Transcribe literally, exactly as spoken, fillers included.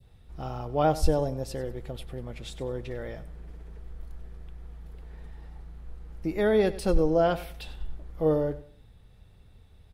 Uh, while sailing, this area becomes pretty much a storage area. The area to the left, or